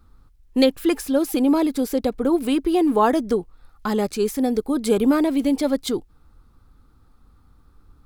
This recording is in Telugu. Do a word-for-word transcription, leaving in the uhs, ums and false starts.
నెట్ఫ్లిక్స్లో సినిమాలు చూసేటప్పుడు విపిఎన్ వాడొద్దు. అలా చేసినందుకు జరిమానా విధించవచ్చు.